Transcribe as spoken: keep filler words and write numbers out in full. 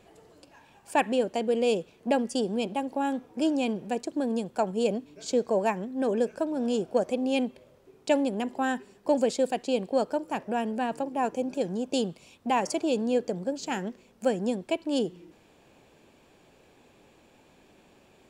Phát biểu tại buổi lễ, đồng chí Nguyễn Đăng Quang ghi nhận và chúc mừng những cống hiến, sự cố gắng, nỗ lực không ngừng nghỉ của thanh niên. Trong những năm qua, cùng với sự phát triển của công tác đoàn và phong trào thanh thiếu nhi tỉnh, đã xuất hiện nhiều tấm gương sáng với những cách nghĩ,